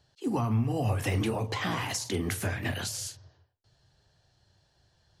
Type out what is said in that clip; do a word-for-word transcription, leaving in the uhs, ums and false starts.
You are more than your past, Infernus.